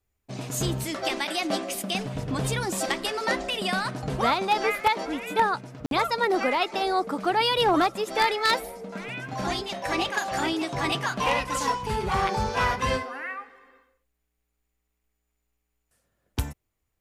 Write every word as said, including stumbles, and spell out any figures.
シーツーキャバリアミックス券、もちろん柴犬も待ってるよ。ワンラブスタッフ一同、皆様のご来店を心よりお待ちしております。子犬子猫、子犬子猫、ペットショップワンラブ。